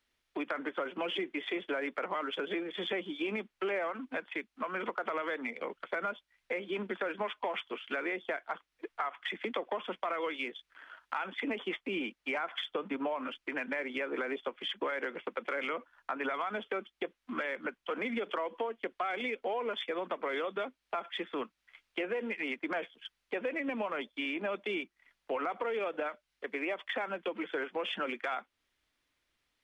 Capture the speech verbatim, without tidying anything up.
που ήταν πληθωρισμός ζήτησης, δηλαδή υπερβάλλουσα ζήτησης, έχει γίνει πλέον, έτσι, νομίζω το καταλαβαίνει ο καθένας, έχει γίνει πληθωρισμός κόστους, δηλαδή έχει αυξηθεί το κόστος παραγωγής. Αν συνεχιστεί η αύξηση των τιμών στην ενέργεια, δηλαδή στο φυσικό αέριο και στο πετρέλαιο, αντιλαμβάνεστε ότι και με, με τον ίδιο τρόπο και πάλι όλα σχεδόν τα προϊόντα θα αυξηθούν. Και δεν είναι οι τιμές τους. Και δεν είναι μόνο εκεί, είναι ότι πολλά προϊόντα, επειδή αυξάνεται ο πληθωρισμός συνολικά,